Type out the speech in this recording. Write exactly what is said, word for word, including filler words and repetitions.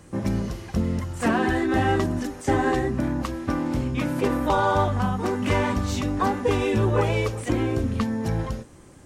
Time after time, if you fall, I will get you. I'll be waiting.